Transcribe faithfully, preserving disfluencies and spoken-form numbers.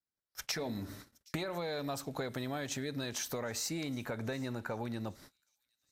В чем? Первое, насколько я понимаю, очевидно, это что Россия никогда ни на кого не, нап...